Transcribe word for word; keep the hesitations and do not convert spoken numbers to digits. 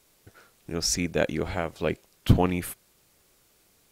you'll see that you'll have like twenty